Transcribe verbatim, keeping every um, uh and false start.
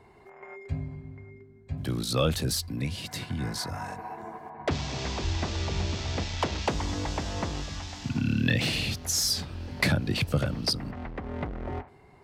Du solltest nicht hier sein. Nichts kann dich bremsen.